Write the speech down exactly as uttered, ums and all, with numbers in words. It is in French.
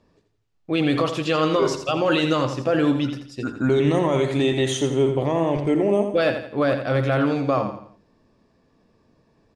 Oui, mais quand je te dis un nain, c'est Le, vraiment les nains, c'est pas le hobbit. C'est... le nain avec les, les cheveux bruns un peu longs là? Ouais, ouais, avec la longue barbe.